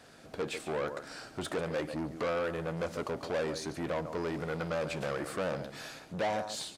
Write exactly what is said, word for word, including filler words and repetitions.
pitchfork, who's going to make you burn in a mythical place if you don't believe in an imaginary friend. That's